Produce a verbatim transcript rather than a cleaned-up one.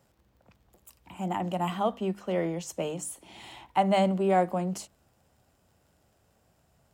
And I'm going to help you clear your space. And then we are going to